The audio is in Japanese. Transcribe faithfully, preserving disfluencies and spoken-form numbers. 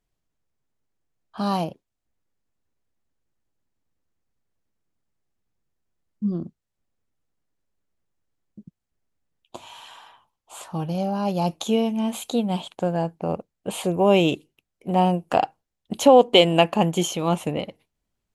はい。うん。それは野球が好きな人だと、すごい、なんか、頂点な感じしますね。